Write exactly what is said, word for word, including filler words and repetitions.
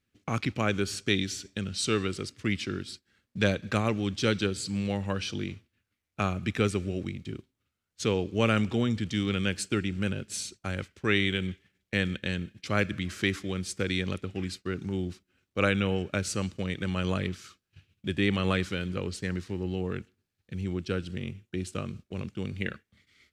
occupy this space in a service as preachers, that God will judge us more harshly uh, because of what we do. So what I'm going to do in the next thirty minutes, I have prayed and and and tried to be faithful and steady and let the Holy Spirit move. But I know at some point in my life, the day my life ends, I will stand before the Lord and he will judge me based on what I'm doing here.